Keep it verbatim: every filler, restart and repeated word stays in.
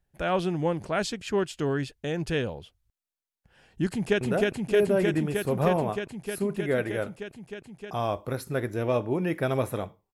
one thousand one classic short stories and tales. You can catch and catch and catch and catch and catch and catch and catch and catch and catch and catch and catch and catch and catch. ఆ ప్రశ్నకు జవాబు నీకు అనవసరం.